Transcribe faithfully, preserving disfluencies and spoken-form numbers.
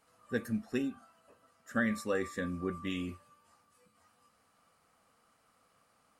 The complete translation would be